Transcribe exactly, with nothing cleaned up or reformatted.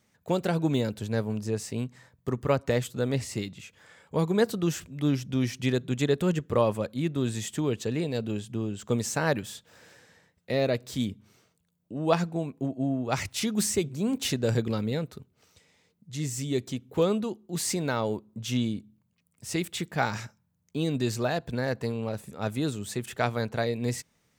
contra-argumentos, né, vamos dizer assim, para o protesto da Mercedes. O argumento dos, dos, dos dire, do diretor de prova e dos stewards ali, né, dos, dos comissários, era que o, argu, o, o artigo seguinte do regulamento dizia que quando o sinal de safety car in this lap, né, tem um aviso, o safety car vai entrar nesse